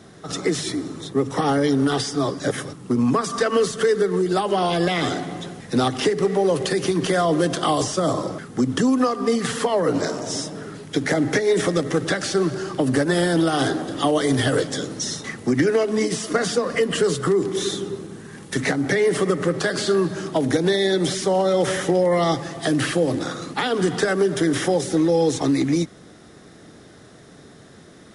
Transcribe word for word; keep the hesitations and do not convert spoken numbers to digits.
Issues requiring national effort. We must demonstrate that we love our land and are capable of taking care of it ourselves. We do not need foreigners to campaign for the protection of Ghanaian land, our inheritance. We do not need special interest groups to campaign for the protection of Ghanaian soil, flora, and fauna. I am determined to enforce the laws on elite